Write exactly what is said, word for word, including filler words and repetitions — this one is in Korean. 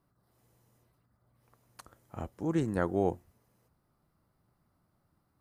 아, 뿔이 있냐고?